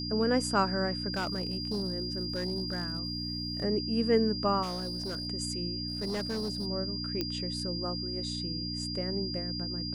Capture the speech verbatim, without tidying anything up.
And when I saw her, I forgot my aching limbs and burning brow, and even the ball I was not to see, for never was mortal creature so lovely as she, standing there by my